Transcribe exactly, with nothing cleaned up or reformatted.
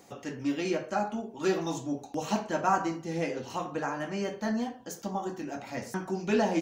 التدميرية بتاعته غير مسبوقة، وحتى بعد انتهاء الحرب العالمية الثانية استمرت الأبحاث عن قنبلة